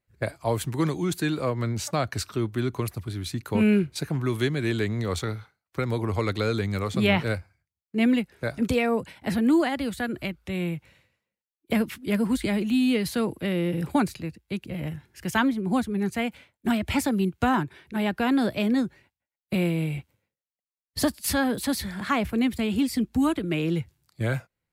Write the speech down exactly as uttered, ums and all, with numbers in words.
Ja, og hvis man begynder at udstille, og man snart kan skrive billedkunstner på sit visitkort, mm. så kan man blive ved med det længe, og så på den måde kan du holde dig glad længe. Er det også sådan? Ja, ja. nemlig. Ja. Jamen, det er jo, altså nu er det jo sådan, at øh, jeg, jeg kan huske, jeg lige så øh, Hornslet, ikke jeg skal sammenligne med Hornslet, men han sagde, når jeg passer mine børn, når jeg gør noget andet, øh, så, så, så har jeg fornemmelsen af, at jeg hele tiden burde male. Ja.